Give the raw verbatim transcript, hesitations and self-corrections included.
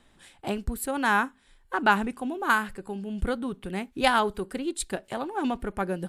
é impulsionar a Barbie como marca, como um produto, né? E a autocrítica, ela não é uma propaganda